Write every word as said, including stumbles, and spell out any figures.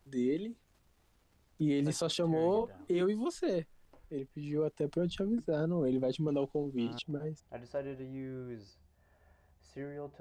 dele. E ele só chamou eu e você. Ele pediu até pra eu te avisar, não? Ele vai te mandar o convite, uh, mas... I decided to use serial